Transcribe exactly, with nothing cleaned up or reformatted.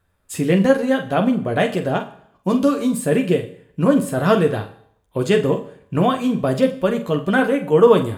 Cylinder ᱨᱮᱭᱟᱜ ᱫᱟᱢᱤᱧ ᱵᱟᱰᱟᱭ ᱠᱮᱫᱟ ᱩᱱᱫᱚ ᱤᱧ ᱥᱟᱹᱨᱤᱜᱮ ᱱᱚᱣᱟᱧ ᱥᱟᱨᱦᱟᱣ ᱞᱮᱫᱟ ᱚᱡᱮᱫᱚ ᱱᱚᱣᱟ ᱤᱧ ᱵᱟᱡᱮᱴ ᱯᱚᱨᱤᱠᱚᱞᱯᱚᱱᱟ ᱨᱮ ᱜᱚᱲᱚ ᱟᱹᱧᱟᱹ ᱾